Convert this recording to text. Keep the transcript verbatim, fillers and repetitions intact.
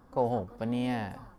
โกหกปะเนี่ย